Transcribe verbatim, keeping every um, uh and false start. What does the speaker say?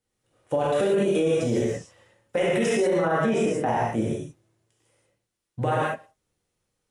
for twenty-eight years เป็นคริสเตียนมายี่สิบแปดปี but